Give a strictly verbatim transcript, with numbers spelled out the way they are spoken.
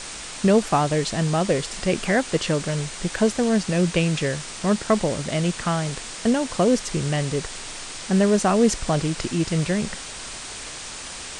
No fathers and mothers to take care of the children, because there was no danger nor trouble of any kind, and no clothes to be mended, and there was always plenty to eat and drink.